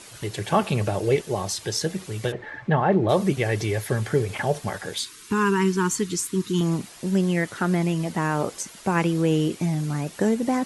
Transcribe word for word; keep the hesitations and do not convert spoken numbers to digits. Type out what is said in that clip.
athletes are talking about weight loss specifically. But no, I love the idea for improving health markers. Bob, I was also just thinking when you're commenting about body weight and like go to the bathroom